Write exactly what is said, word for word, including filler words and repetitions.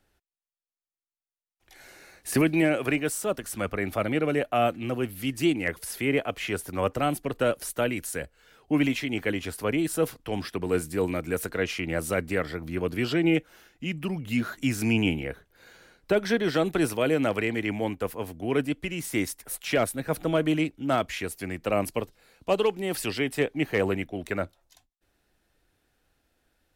Сегодня в Рига Сатекс мы проинформировали о нововведениях в сфере общественного транспорта в столице, увеличении количества рейсов, том, что было сделано для сокращения задержек в его движении и других изменениях. Также рижан призвали на время ремонтов в городе пересесть с частных автомобилей на общественный транспорт. Подробнее в сюжете Михаила Никулкина.